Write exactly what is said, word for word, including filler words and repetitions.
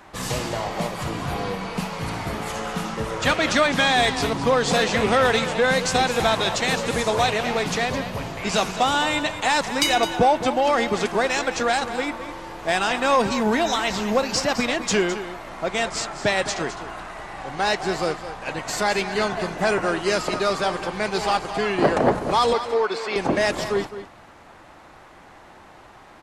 Jumping Joey Baggs, and of course, as you heard, he's very excited about the chance to be the light heavyweight champion. He's a fine athlete out of Baltimore. He was a great amateur athlete, and I know he realizes what he's stepping into against Bad Street. Well, Maggs is a, an exciting young competitor. Yes, he does have a tremendous opportunity here, but I look forward to seeing Bad Street